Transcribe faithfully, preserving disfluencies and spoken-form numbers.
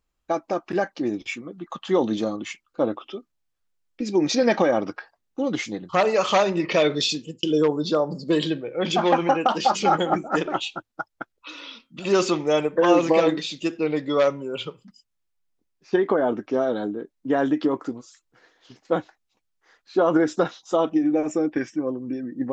Hatta plak gibi de düşünme. Bir kutu yollayacağını düşün. Kara kutu. Biz bunun içine ne koyardık? Bunu düşünelim. Hangi, hangi kargo şirketiyle yollayacağımız belli mi? Önce bunu bir netleştirmemiz gerek. Biliyorsun yani bazı evet, kargo bazı... şirketlerine güvenmiyorum. Şey koyardık ya herhalde. Geldik yoktunuz. Lütfen şu adresten saat yediden sonra teslim alın diye bir